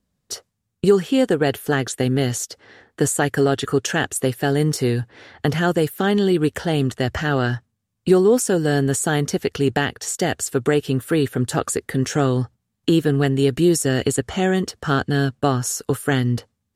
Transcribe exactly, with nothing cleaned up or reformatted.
You'll hear the red flags they missed, the psychological traps they fell into, and how they finally reclaimed their power. You'll also learn the scientifically backed steps for breaking free from toxic control, even when the abuser is a parent, partner, boss, or friend.